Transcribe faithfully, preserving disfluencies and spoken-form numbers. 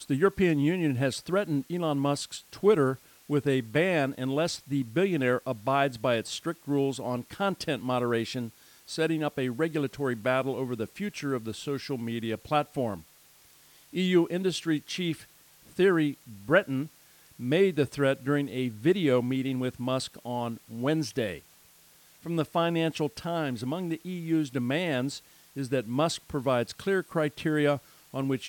The European Union has threatened Elon Musk's Twitter with a ban unless the billionaire abides by its strict rules on content moderation, setting up a regulatory battle over the future of the social media platform. E U industry chief Thierry Breton made the threat during a video meeting with Musk on Wednesday. From the Financial Times, among the E U's demands is that Musk provides clear criteria on which